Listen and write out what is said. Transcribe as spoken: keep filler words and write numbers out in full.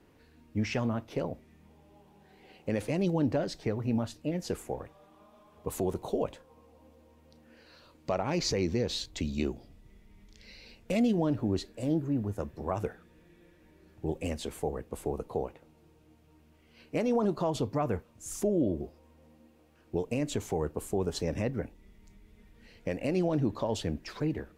You shall not kill. And if anyone does kill, he must answer for it before the court. But I say this to you, anyone who is angry with a brother will answer for it before the court. Anyone who calls a brother fool will answer for it before the Sanhedrin. And anyone who calls him traitor